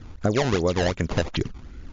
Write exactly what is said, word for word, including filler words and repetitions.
I wonder whether I can test you.